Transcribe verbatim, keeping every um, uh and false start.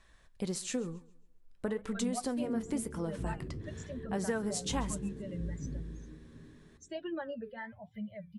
It is true, but it produced on him a physical effect, as though his chest... Stable money began offering F D